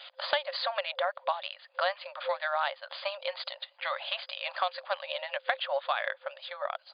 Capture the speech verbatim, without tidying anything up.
The sight of so many dark bodies glancing before their eyes at the same instant drew a hasty and consequently an ineffectual fire from the Hurons.